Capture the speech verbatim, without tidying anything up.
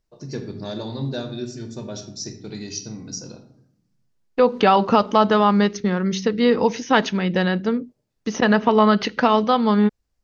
Avukatlık yapıyordun. Hala ona mı devam ediyorsun yoksa başka bir sektöre geçtin mi mesela? Yok ya avukatlığa devam etmiyorum. İşte bir ofis açmayı denedim. Bir sene falan açık kaldı ama